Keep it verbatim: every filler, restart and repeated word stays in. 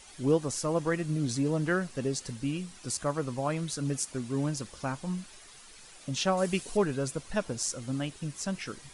Will the celebrated New Zealander that is to be discover the volumes amidst the ruins of Clapham? And shall I be quoted as the Pepys of the nineteenth century?